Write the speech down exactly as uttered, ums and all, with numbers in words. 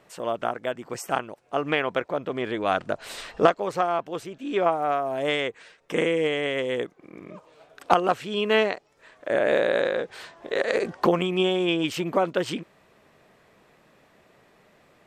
la targa di quest'anno, almeno per quanto mi riguarda. La cosa positiva è che alla fine eh, eh, con i miei cinquantacinque